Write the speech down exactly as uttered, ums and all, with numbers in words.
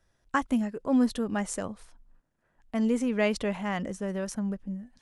I think I could almost do it myself. And Lizzie raised her hand as though there was some whip in it.